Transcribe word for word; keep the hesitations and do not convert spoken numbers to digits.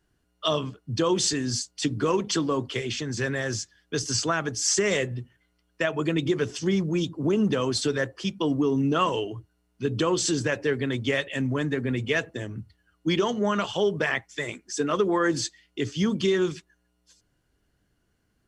of doses to go to locations. And as Mister Slavitz said, that we're going to give a three-week window so that people will know the doses that they're going to get and when they're going to get them. We don't want to hold back things. In other words, if you give